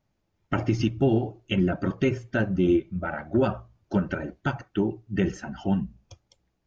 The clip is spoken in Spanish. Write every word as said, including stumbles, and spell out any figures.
Participó en la protesta de Baraguá contra el Pacto del Zanjón.